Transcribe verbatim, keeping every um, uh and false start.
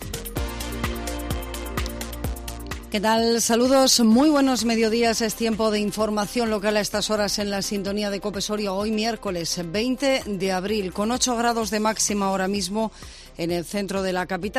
¿Qué tal? Saludos, muy buenos mediodías. Es tiempo de información local a estas horas en la sintonía de COPE Soria. Hoy miércoles veinte de abril, con ocho grados de máxima ahora mismo en el centro de la capital.